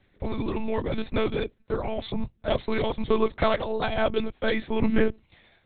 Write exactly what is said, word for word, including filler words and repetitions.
a little more, but I just know that they're awesome, absolutely awesome. So it looks kind of like a lab in the face a little bit.